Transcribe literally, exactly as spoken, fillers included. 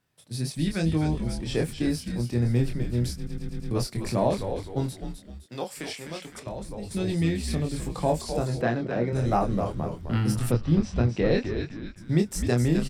Das ist wie wenn du ins Geschäft gehst und dir eine Milch mitnimmst, du hast geklaut und noch viel schlimmer, du klaust nicht nur die Milch, sondern du verkaufst dann in deinem eigenen Laden nochmal. Also du verdienst dann Geld mit der Milch,